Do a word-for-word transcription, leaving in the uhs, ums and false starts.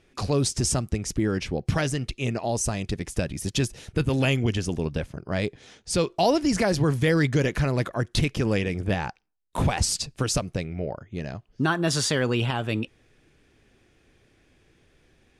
close to something spiritual present in all scientific studies. It's just that the language is a little different, right? So all of these guys were very good at kind of like articulating that quest for something more, you know? Not necessarily having